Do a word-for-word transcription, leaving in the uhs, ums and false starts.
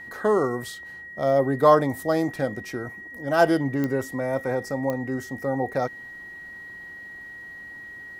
curves uh, regarding flame temperature. And I didn't do this math. I had someone do some thermal calculations.